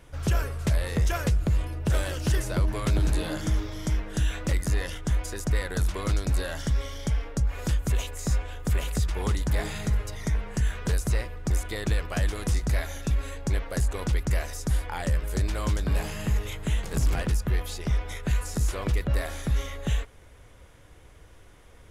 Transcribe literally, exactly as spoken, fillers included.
Sağ burnumca Exe sesleri burnumca Flex, flex bodyguard Restek, skele biological Nepascopikas I am phenomenal That's my description Sesong que tal